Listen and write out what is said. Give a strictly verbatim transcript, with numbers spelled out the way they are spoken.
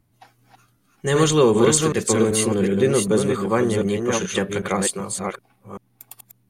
Неможливо виростити повноцінну людину без виховання в ній почуття прекрасного.